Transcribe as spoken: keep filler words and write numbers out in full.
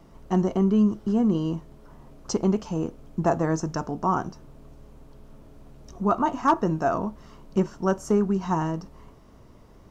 and the ending -ene to indicate that there is a double bond. What might happen though if, let's say, we had